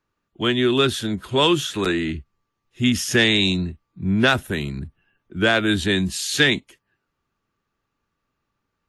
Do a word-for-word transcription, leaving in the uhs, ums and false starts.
when you listen closely, he's saying nothing that is in sync